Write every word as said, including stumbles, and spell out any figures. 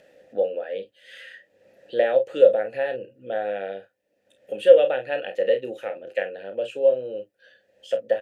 วงไว้แล้วเผื่อบางท่านมาผมเชื่อว่าบางท่านอาจจะได้ดูข่าวเหมือนกันนะครับว่าช่วงสัปดาห์